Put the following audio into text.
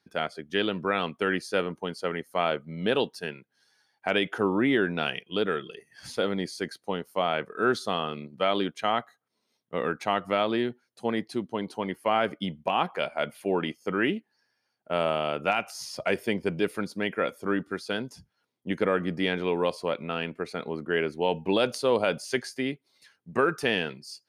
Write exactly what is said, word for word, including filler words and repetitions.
fantastic. Jaylen Brown, thirty-seven point seven five. Middleton had a career night, literally, seventy-six point five. Ersan, value chalk, or chalk value, twenty-two point two five. Ibaka had forty-three. Uh, that's, I think, the difference maker at three percent. You could argue D'Angelo Russell at nine percent was great as well. Bledsoe had sixty. Bertans,